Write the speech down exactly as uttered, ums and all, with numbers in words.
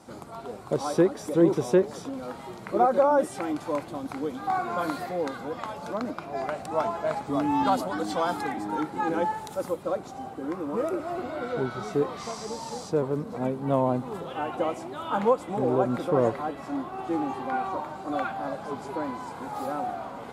That's six, three to six. Well, guys, train twelve times a week, only four of it running. Right, that's great. Mm. That's what the triathletes do, you know. That's what Dijkstra's doing. Yeah. Three to six, seven, eight, nine. Uh, it does. And what's more, eleven, like, because I had some dealings with one of Alex's friends, Mister Allen.